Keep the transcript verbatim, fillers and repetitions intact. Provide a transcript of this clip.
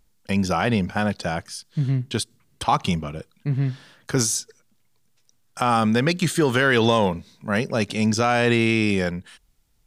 anxiety and panic attacks, mm-hmm. just talking about it. Because mm-hmm. um, they make you feel very alone, right? Like anxiety and